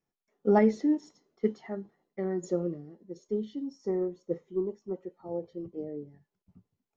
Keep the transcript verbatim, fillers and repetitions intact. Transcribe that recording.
Licensed to Tempe, Arizona, the station serves the Phoenix metropolitan area.